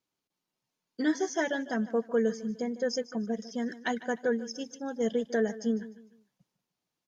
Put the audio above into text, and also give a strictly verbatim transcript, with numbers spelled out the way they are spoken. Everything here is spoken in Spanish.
No cesaron tampoco los intentos de conversión al catolicismo de rito latino.